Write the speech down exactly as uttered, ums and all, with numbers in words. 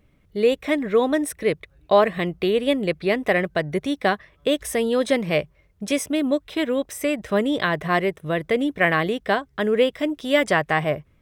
लेखन Roman script और Hunterian लिप्यंतरण पद्धति का एक संयोजन है जिसमें मुख्य रूप से ध्वनि आधारित वर्तनी प्रणाली का अनुरेखण किया जाता है।